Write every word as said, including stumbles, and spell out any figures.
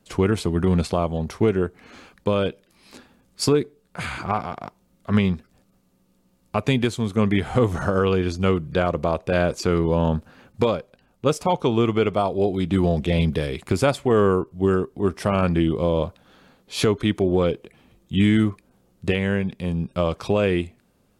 Twitter. So we're doing this live on Twitter. But Slick, I, I mean, I think this one's going to be over early. There's no doubt about that. So, um, but let's talk a little bit about what we do on game day, because that's where we're we're trying to uh, show people what you, Darren, and uh, Clay